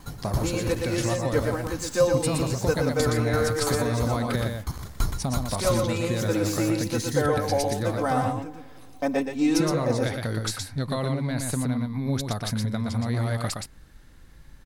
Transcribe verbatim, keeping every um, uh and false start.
mean that he is indifferent. It still means that the barrier is still means that he sees the sparrow fall to the ground. And that you, se on ollut ehkä yksi, joka oli mun mielestä semmoinen muistaakseni, mitä mä sanoin ihan ekasta.